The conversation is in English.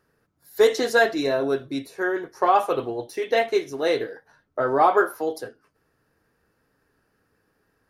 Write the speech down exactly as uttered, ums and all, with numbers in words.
Fitch's idea would be turned profitable two decades later by Robert Fulton.